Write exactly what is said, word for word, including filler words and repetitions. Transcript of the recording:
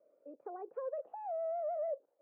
Wait till I tell the kids!